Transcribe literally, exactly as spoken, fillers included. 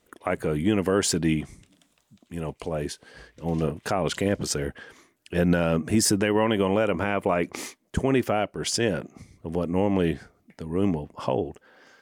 like a university, you know, place on the college campus there. And um, he said they were only going to let them have like twenty-five percent of what normally the room will hold.